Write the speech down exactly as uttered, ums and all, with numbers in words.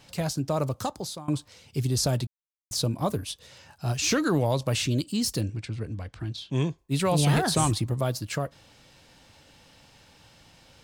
podcast and thought of a couple songs if you decide to get some others. Uh, Sugar Walls by Sheena Easton, which was written by Prince. Mm-hmm. These are also yes. hit songs. He provides the chart.